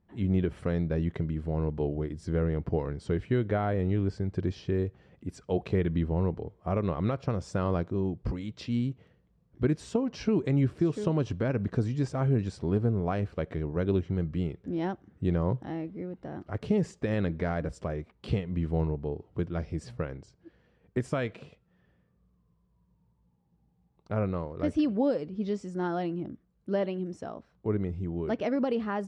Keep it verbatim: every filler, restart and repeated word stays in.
you need a friend that you can be vulnerable with. It's very important. So if you're a guy and you're listening to this shit, it's okay to be vulnerable. I don't know. I'm not trying to sound like, oh, preachy, but it's so true. And you feel true. so much better because you just out here just living life like a regular human being. Yep. You know? I agree with that. I can't stand a guy that's like, can't be vulnerable with like his friends. It's like, I don't know. Because like, he would. He just is not letting him. letting himself. What do you mean he would? Like everybody has